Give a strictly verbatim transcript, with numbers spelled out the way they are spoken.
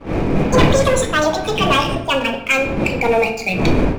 Mae'r prif amsodau yn clicio ar chwythiannau am trigonometri.